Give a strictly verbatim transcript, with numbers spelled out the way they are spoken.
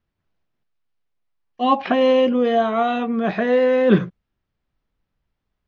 طب حلو يا عم، حلو.